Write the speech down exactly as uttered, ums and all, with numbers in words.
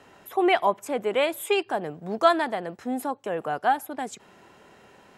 소매 업체들의 수익과는 무관하다는 분석 결과가 쏟아지고